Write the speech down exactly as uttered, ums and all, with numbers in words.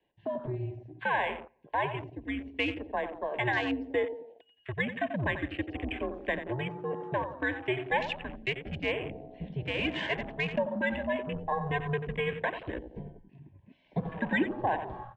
Hi, I use Cerise Statified Plug, and I use this. Cerise has a microchip to control scent release, so it smells first day fresh for fifty days. fifty days? And its refills find your lightning, I'll never miss a day of freshness. Cerise Plug.